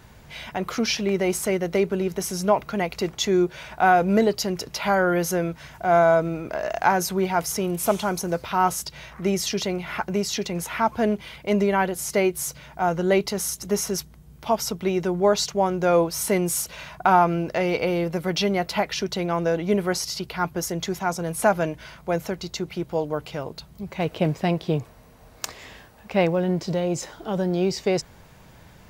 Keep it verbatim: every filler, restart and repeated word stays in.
And crucially, they say that they believe this is not connected to uh, militant terrorism, um, as we have seen sometimes in the past. These shooting ha these shootings happen in the United States. Uh, the latest, this is possibly the worst one, though, since um, a, a, the Virginia Tech shooting on the university campus in two thousand seven, when thirty-two people were killed. Okay, Kim, thank you. Okay, well, in today's other news, fierce